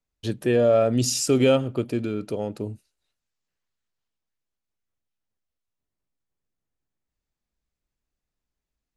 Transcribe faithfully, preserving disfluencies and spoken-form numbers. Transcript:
J'étais à Mississauga, à côté de Toronto.